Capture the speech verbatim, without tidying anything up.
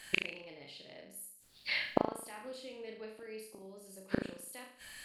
initiatives. While establishing midwifery schools is a crucial step,